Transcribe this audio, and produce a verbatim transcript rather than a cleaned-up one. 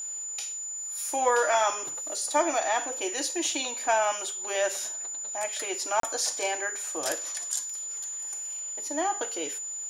For, um, I was talking about applique, this machine comes with, actually it's not the standard foot, it's an applique.